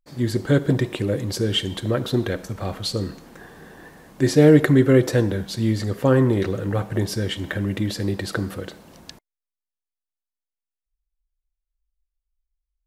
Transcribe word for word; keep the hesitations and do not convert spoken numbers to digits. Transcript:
Use a perpendicular insertion to maximum depth of half a sun. This area can be very tender, so using a fine needle and rapid insertion can reduce any discomfort.